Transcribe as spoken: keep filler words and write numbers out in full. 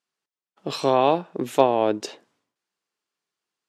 Ra vad?